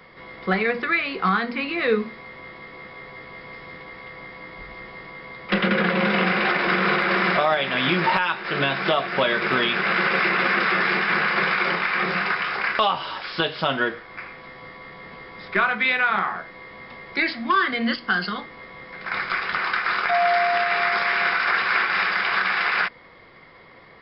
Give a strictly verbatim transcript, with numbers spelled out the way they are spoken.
Player three, on to you. Alright, now you have to mess up, player three. Oh, six hundred. It's gotta be an R. There's one in this puzzle.